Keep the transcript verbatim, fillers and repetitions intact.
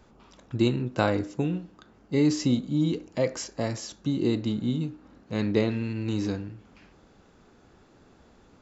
Din Tai Fung A C E X S P A D E and Denizen